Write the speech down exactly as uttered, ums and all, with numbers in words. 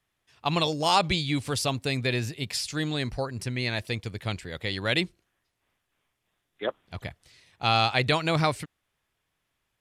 I'm going to lobby you for something that is extremely important to me and I think to the country. Okay, you ready? Yep. Okay. Uh, I don't know how...